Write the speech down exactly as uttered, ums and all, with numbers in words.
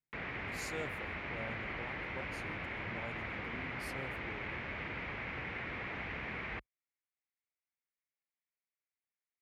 A surfer wearing a black wetsuit and riding a green surfboard.